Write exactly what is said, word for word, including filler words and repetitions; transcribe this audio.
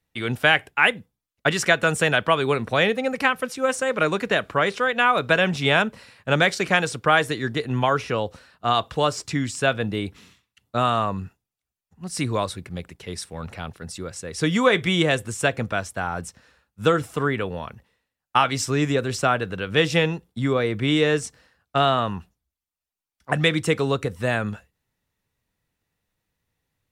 you. In fact, I I just got done saying I probably wouldn't play anything in the Conference U S A, but I look at that price right now at BetMGM, and I'm actually kind of surprised that you're getting Marshall uh, plus two seventy. Um, let's see who else we can make the case for in Conference U S A. So U A B has the second best odds. They're three to one. Obviously, the other side of the division, U A B is. Um, I'd maybe take a look at them.